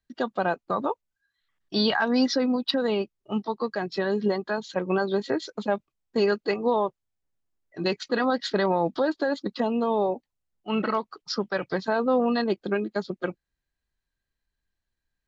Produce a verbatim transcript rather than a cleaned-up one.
música para todo. Y a mí soy mucho de un poco canciones lentas algunas veces. O sea, te digo, tengo de extremo a extremo. Puedo estar escuchando un rock súper pesado, una electrónica súper